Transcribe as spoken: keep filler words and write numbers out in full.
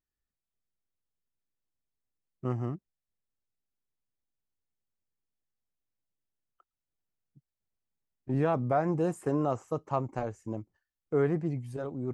Hı hı. Ya ben de senin aslında tam tersinim. Öyle bir güzel uyur